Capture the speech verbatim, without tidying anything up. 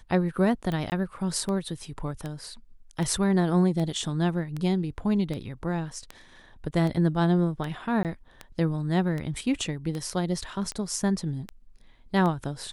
I regret that I ever crossed swords with you, Porthos. I swear not only that it shall never again be pointed at your breast, but that in the bottom of my heart there will never in future be the slightest hostile sentiment. Now, Athos,